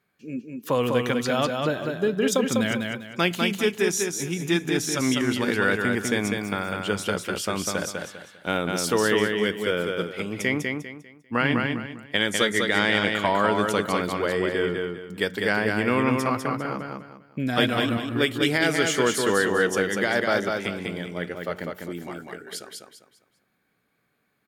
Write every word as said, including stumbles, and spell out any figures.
photo, photo that comes, that comes out. out. That, that, there, there's something, something there. there. Like, like he did this. this he did this some years later. later. I think it's in, in uh, Just After Sunset. sunset. Uh, the, story the story with the, the painting, painting right? right? And it's and like it's a guy like in a car, car that's like on his way to get the guy. You know what I'm talking about? No, like, I don't, like, like, like he has a short story where it's like a guy buys a painting at like a fucking flea market or something.